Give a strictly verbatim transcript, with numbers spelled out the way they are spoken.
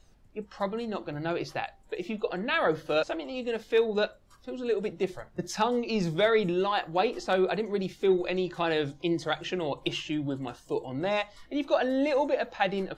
you're probably not going to notice that. But if you've got a narrow foot, something that you're going to feel that feels a little bit different. The tongue is very lightweight, so I didn't really feel any kind of interaction or issue with my foot on there. And you've got a little bit of padding